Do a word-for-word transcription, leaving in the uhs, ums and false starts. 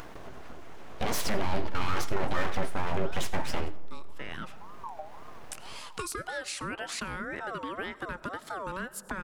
Yesterday, I asked my doctor for a new prescription. Viv, does it make sure to show in the mirror when I'm in a few minutes, but